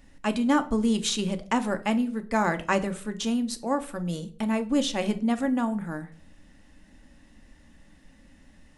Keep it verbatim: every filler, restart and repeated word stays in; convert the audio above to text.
I do not believe she had ever any regard either for James or for me, and I wish I had never known her.